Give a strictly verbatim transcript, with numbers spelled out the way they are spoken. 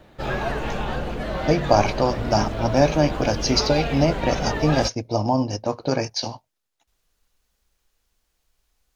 Plejparto da modernaj kuracistoj nepre atingas diplomon de doktoreco.